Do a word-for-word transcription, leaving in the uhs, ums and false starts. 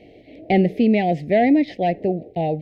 And the female is very much like the uh,